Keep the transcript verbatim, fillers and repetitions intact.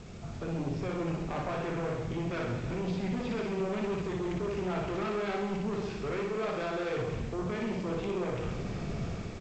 în felul apatelor interne. În instituțiile din domeniul securității naționale am impus regula de a le oferi soților